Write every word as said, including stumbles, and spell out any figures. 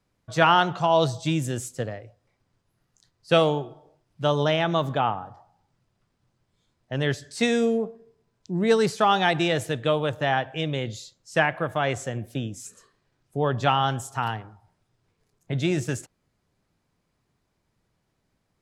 John calls Jesus today. So, the Lamb of God. And there's two really strong ideas that go with that image, sacrifice and feast, for John's time. And Jesus'